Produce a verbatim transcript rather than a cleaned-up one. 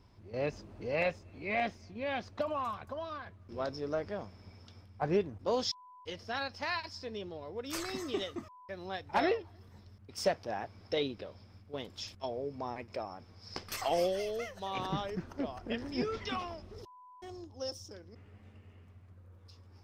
Yes, yes, yes, yes. Come on, come on. Why'd you let go? I didn't. Bullshit. It's not attached anymore. What do you mean you didn't f***ing let go? I didn't. Accept that. There you go. Winch. Oh my god. Oh my god. If you don't f***ing listen.